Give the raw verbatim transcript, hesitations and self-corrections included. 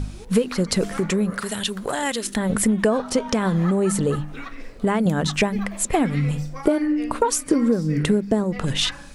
Victor took the drink without a word of thanks and gulped it down noisily. Lanyard drank sparingly, then crossed the room to a bell push